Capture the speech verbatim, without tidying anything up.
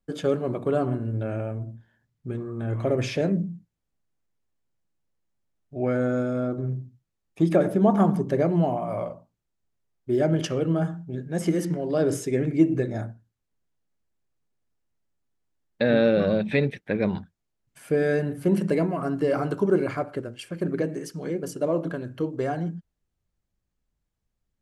الشاورما باكلها من آه، من كرم الشام. وفي ك- في مطعم في التجمع آه، بيعمل شاورما، ناسي اسمه والله بس جميل جدا يعني. آه فين في التجمع؟ في فين في التجمع، عند عند كوبري الرحاب كده، مش فاكر بجد اسمه ايه، بس ده برضه كان التوب يعني.